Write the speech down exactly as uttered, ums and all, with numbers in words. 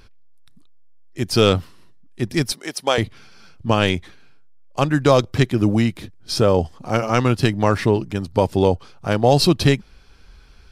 it's a it, it's it's my my underdog pick of the week. So I, I'm going to take Marshall against Buffalo. I am also taking